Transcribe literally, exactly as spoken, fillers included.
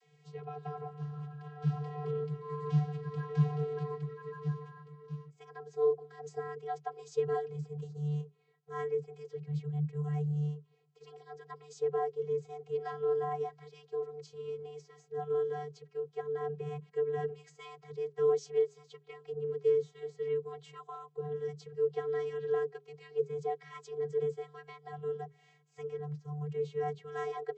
Singing